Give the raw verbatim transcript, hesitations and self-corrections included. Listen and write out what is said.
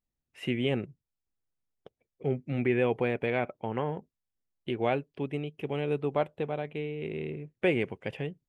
Si bien un, un video puede pegar o no, igual tú tienes que poner de tu parte para que pegue, pues, ¿cachai?